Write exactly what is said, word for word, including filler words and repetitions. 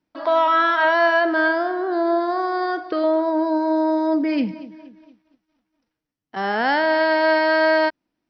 آمنتم به